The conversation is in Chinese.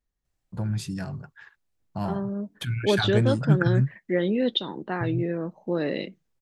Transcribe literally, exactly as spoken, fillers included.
东西一样的啊，嗯，就是我觉想跟你，得可能你可能人越长大嗯越会。